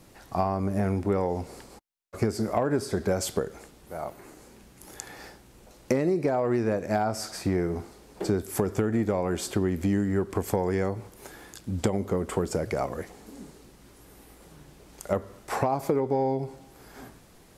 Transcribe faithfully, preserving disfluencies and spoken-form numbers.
um, and will, because artists are desperate about. Any gallery that asks you to, for thirty dollars to review your portfolio, don't go towards that gallery. A profitable